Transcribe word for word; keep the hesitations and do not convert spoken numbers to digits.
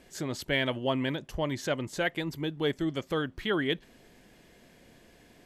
In a span of one minute, twenty-seven seconds midway through the third period.